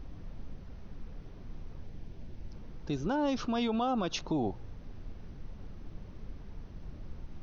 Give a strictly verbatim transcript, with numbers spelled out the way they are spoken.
Ты знаешь мою мамочку?